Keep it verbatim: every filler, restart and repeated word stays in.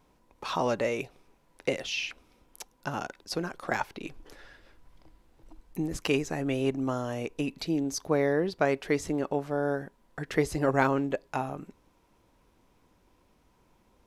holiday-ish. Uh, so not crafty. In this case, I made my eighteen squares by tracing over or tracing around um,